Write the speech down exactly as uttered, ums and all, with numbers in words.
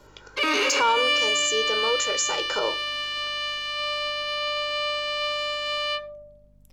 Tom can see the motorcycle.